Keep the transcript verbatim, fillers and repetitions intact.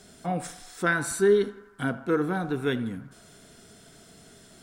Enfoncer un pervers de vigne.